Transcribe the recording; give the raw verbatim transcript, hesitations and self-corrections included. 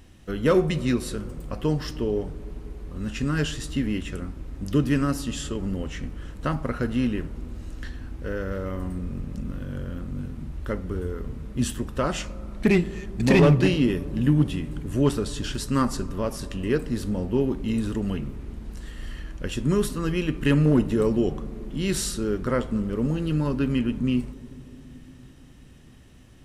Я убедился о том, что начиная с шести вечера до двенадцати часов ночи там проходили э, э, как бы инструктаж. Три, молодые три. люди в возрасте шестнадцать-двадцать лет из Молдовы и из Румынии. Значит, мы установили прямой диалог и с гражданами Румынии, молодыми людьми,